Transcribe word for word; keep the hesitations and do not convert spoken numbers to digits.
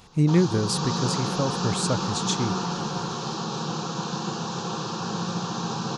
He knew this because he felt her suck his cheek.